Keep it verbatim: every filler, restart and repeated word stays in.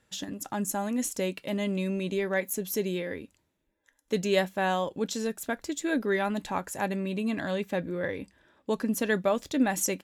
on selling a stake in a new media rights subsidiary. The D F L, which is expected to agree on the talks at a meeting in early February, will consider both domestic